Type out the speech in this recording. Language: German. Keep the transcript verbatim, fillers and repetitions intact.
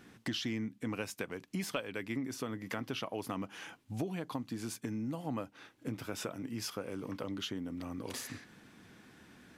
Geschehen im Rest der Welt. Israel dagegen ist so eine gigantische Ausnahme. Woher kommt dieses enorme Interesse an Israel und am Geschehen im Nahen Osten?